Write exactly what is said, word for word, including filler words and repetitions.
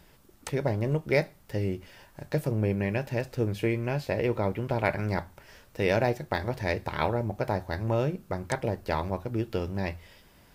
Khi các bạn nhấn nút Get thì cái phần mềm này nó sẽ thường xuyên nó sẽ yêu cầu chúng ta là đăng nhập. Thì ở đây các bạn có thể tạo ra một cái tài khoản mới bằng cách là chọn vào cái biểu tượng này.